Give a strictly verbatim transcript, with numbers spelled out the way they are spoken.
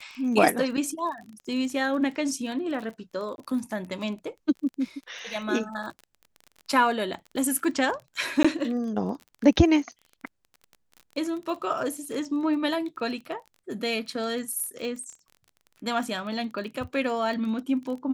Y Bueno, estoy viciada, estoy viciada a una canción y la repito constantemente. Se llama y Chao Lola. ¿La has escuchado? no. ¿De quién es? Es un poco, es, es muy melancólica. De hecho, es, es demasiado melancólica, pero al mismo tiempo como